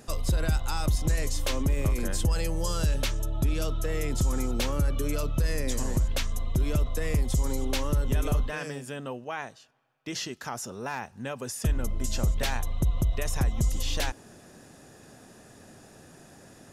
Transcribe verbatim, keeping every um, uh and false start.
To the ops next for me. Okay. twenty-one, do your thing. twenty-one, do your thing. twenty-one. Do your thing. twenty-one. Yellow your diamonds thing. In the watch. This shit costs a lot. Never send a bitch or die. That's how you get shot.